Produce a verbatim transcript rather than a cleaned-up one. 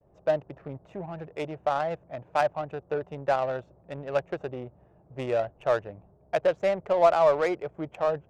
spent between two hundred eighty-five dollars and five hundred thirteen dollars in electricity via charging. At that same kilowatt hour rate, if we charge